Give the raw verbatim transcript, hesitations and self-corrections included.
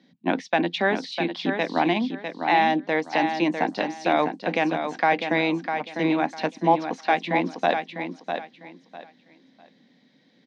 you know, expenditures, no expenditures to keep it running, keep it running. And there's density and incentives. Density so incentives. again, so, with SkyTrain, SkyTrain, the U S has multiple SkyTrains, but, but